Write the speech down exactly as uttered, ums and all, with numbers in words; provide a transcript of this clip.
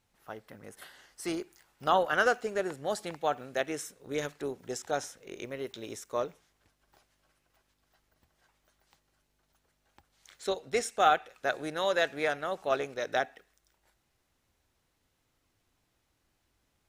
five ten minutes. See, now another thing that is most important, that is we have to discuss immediately, is called, so this part that we know that we are now calling that, that